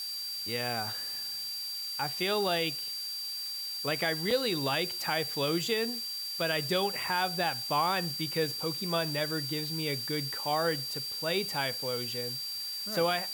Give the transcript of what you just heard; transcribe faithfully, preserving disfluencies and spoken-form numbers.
Yeah. I feel like, like I really like Typhlosion, but I don't have that bond because Pokemon never gives me a good card to play Typhlosion. Right. So I,